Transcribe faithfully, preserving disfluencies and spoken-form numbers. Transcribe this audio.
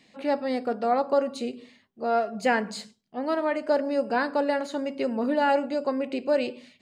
रखापी एक दल करुच्ची जांच। अंगनवाड़ी कर्मी और गाँ कल्याण समिति और महिला आरोग्य कमिटी परी